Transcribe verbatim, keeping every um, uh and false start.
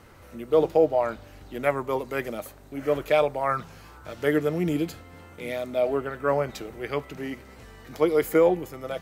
When you build a pole barn, you never build it big enough. We built a cattle barn uh, bigger than we needed, and uh, we're going to grow into it. We hope to be completely filled within the next